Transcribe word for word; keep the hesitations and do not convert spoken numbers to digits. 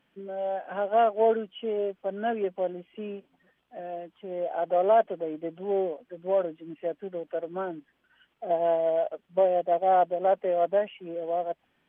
هغه غواړو چې په نوې پالیسي چې عدالت دی د دوه د دواړو جنسیتونو ترمنځ باید هغه عدالت اعاده شي او هغه